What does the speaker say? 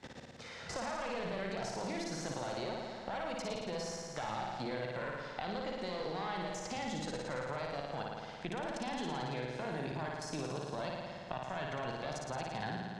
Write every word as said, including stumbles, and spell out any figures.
So how would I get a better guess? Well, here's the simple idea. Why don't we take this dot here in the curve and look at the line that's tangent to the curve right at that point. If you draw the tangent line here, it's going to be hard to see what it looks like. I'll try to draw it as best as I can.